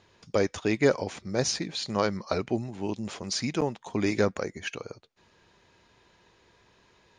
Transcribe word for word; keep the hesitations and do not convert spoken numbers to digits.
Beiträge auf Massivs neuem Album wurden von Sido und Kollegah beigesteuert.